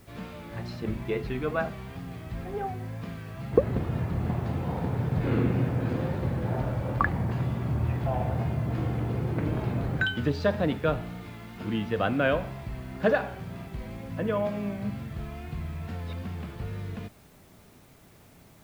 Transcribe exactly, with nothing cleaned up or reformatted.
같이 재밌게 즐겨봐요. 안녕. 이제 시작하니까 우리 이제 만나요. 가자. 안녕.